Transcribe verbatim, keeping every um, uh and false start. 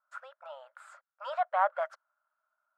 Sleep needs. Need a bed that's